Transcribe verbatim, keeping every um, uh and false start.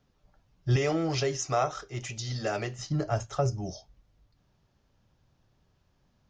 Léon Geismar étudie la médecine à Strasbourg.